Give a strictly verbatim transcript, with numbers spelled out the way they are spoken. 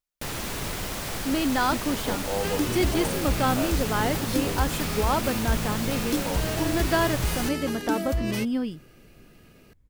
मैं ना खुश हाँ जे जिस मकामी रवायत दे अस गवाह बनना चाहते हैं उम्रदारत समय दे मुताबक नहीं होई।